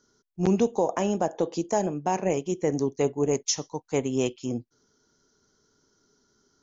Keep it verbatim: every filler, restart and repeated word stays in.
Munduko hainbat tokitan barre egiten dute gure txokokeriekin.